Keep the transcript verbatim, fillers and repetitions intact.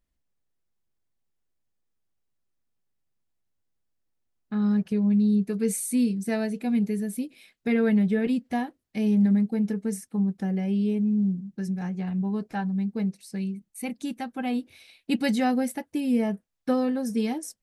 Ah, qué bonito. Pues sí, o sea, básicamente es así. Pero bueno, yo ahorita eh, no me encuentro pues como tal ahí en, pues allá en Bogotá, no me encuentro, estoy cerquita por ahí. Y pues yo hago esta actividad todos los días